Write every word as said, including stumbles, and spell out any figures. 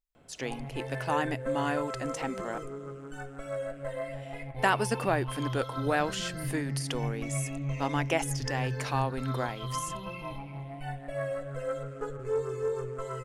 Stream keep the climate mild and temperate. That was a quote from the book Welsh Food Stories by my guest today, Carwyn Graves.